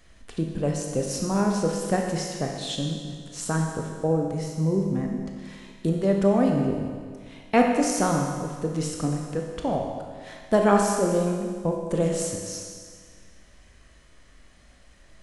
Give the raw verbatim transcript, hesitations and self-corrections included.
He pressed the smiles of satisfaction at the sight of all this movement in their drawing room, at the sound of the disconnected talk, the rustling of dresses.